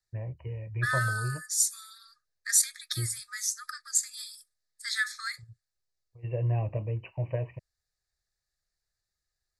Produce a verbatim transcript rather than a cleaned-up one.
né? Que é bem Ah, famosa. sim. Eu sempre E, quis ir, mas nunca consegui ir. Você já foi? pois é, não, também te confesso que